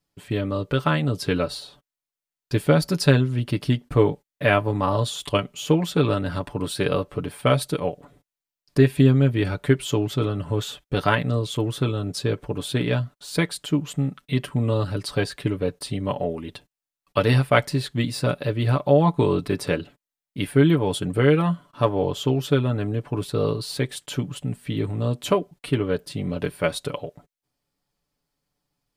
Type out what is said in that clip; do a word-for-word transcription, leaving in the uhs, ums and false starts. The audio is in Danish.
firmaet beregnet til os. Det første tal, vi kan kigge på, er hvor meget strøm solcellerne har produceret på det første år. Det firma, vi har købt solcellerne hos, beregnede solcellerne til at producere seks tusind et hundrede og halvtreds kilowatt-timer årligt. Og det har faktisk vist sig, at vi har overgået det tal. Ifølge vores inverter har vores solceller nemlig produceret seks tusind fire hundrede og to kilowatt-timer det første år.